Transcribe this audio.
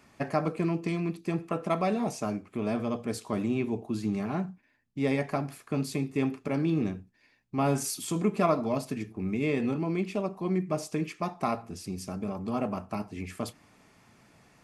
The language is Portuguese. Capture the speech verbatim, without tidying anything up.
acaba que eu não tenho muito tempo para trabalhar, sabe? Porque eu levo ela para a escolinha e vou cozinhar, e aí acabo ficando sem tempo para mim, né? Mas sobre o que ela gosta de comer, normalmente ela come bastante batata, assim, sabe? Ela adora batata, a gente faz